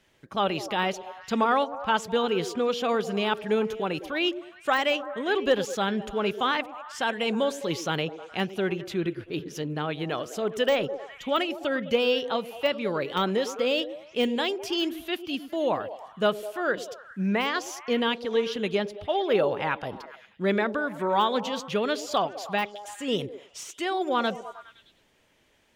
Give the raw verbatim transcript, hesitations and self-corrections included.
Cloudy skies. Tomorrow, possibility of snow showers in the afternoon, twenty-three. Friday, a little bit of sun, twenty-five. Saturday, mostly sunny, and thirty-two degrees. And now you know. So today, twenty-third day of February. On this day, in nineteen fifty-four, the first mass inoculation against polio happened. Remember, virologist Jonas Salk's vaccine, still one of